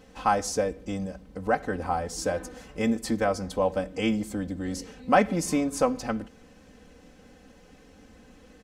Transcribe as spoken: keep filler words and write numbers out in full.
high set in record high set in two thousand twelve at eighty-three degrees. Might be seeing some temperature